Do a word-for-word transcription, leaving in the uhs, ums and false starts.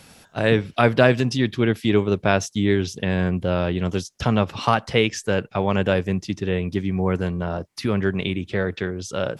I've I've dived into your Twitter feed over the past years, and uh, you know, there's a ton of hot takes that I want to dive into today and give you more than uh, two hundred eighty characters uh,